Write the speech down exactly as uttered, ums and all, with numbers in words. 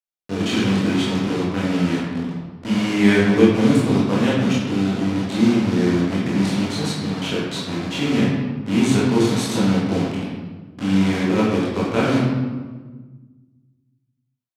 вечернем столичном здравоохранении. И в этом момент стало понятно, что у людей, не медицинское вмешательство и лечение, есть запрос на социальную помощь. И радует пока